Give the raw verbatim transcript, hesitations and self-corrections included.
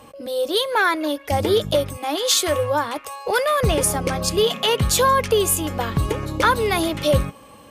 मेरी माँ ने करी एक नई शुरुआत, उन्होंने समझ ली एक छोटी सी बात, अब नहीं फेंक